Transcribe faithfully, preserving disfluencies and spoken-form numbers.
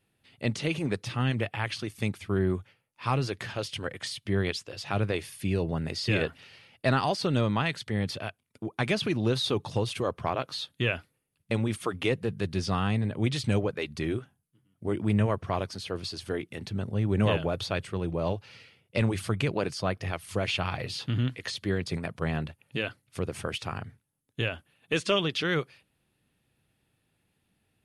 and taking the time to actually think through, how does a customer experience this? How do they feel when they see yeah. it? And I also know in my experience, I, I guess we live so close to our products. Yeah. And we forget that the design, and we just know what they do. We, we know our products and services very intimately. We know yeah. our websites really well. And we forget what it's like to have fresh eyes mm-hmm. experiencing that brand yeah. for the first time. Yeah, it's totally true.